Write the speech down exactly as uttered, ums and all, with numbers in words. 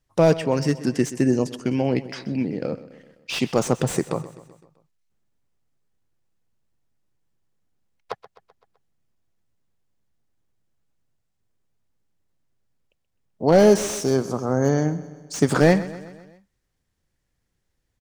Pas, tu vois, on essayait de tester des instruments et tout, mais euh, je sais pas, ça passait pas. Ouais, c'est vrai. C'est vrai.